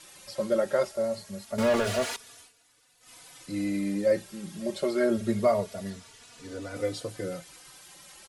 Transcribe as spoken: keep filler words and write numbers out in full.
son de la casa, son españoles, ¿no? Y hay muchos del Bilbao también, y de la Real Sociedad.